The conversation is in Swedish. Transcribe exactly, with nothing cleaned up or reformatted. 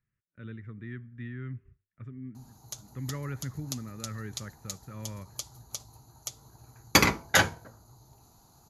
Eller liksom, det är ju, det är ju alltså, de bra recensionerna, där har ju sagt att ja,